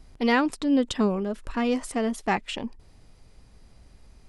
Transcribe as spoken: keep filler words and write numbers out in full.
announced in a tone of pious satisfaction.